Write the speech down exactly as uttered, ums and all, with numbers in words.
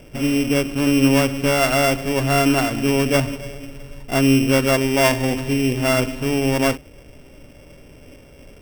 عديدة وساعاتها معدودة أنزل الله فيها سورة